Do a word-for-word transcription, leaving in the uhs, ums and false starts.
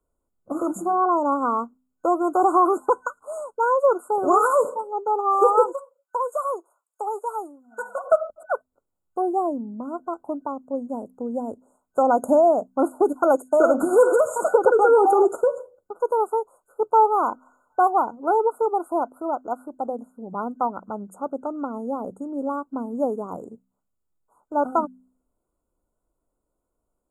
คุณชื่ออะไรนะคะตัวเงินตัวทองล่าสุดคือว้ายตัวเงินตัวทองตัวใหญ่ตัวใหญ่ตัวใหญ่มากอะคนตาตัวใหญ่ตัวใหญ่จระเข้มันคือจระเข้จระเข้จระเข้จระเข้มันคือจระเข้คือตองอะตองอะเว้ยมันคือมันแบบคือแบบแล้วคือประเด็นคือหมู่บ้านตองอะมันชอบเป็นต้นไม้ใหญ่ที่มีรากไม้ใหญ่ๆแล้วตอง